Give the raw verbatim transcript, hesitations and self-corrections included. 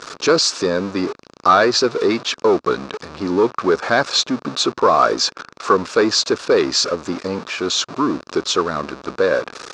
Just then the eyes of H opened, and he looked with half-stupid surprise from face to face of the anxious group that surrounded the bed.